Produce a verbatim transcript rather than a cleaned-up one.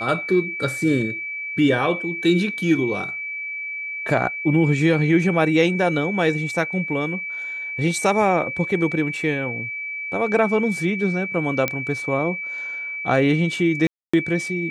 Fato, assim, Piauto tem de quilo lá. Cara, no Rio Rio de Maria ainda não, mas a gente tá com um plano. A gente tava, porque meu primo tinha um, tava gravando uns vídeos, né, pra mandar pra um pessoal. Aí a gente decidiu ir pra esse